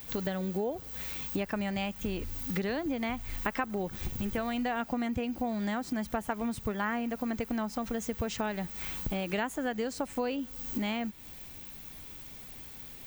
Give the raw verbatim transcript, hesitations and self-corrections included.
tudo era um Gol, e a caminhonete grande, né, acabou. Então, ainda comentei com o Nelson, nós passávamos por lá, ainda comentei com o Nelson, falei assim, poxa, olha, é, graças a Deus só foi, né,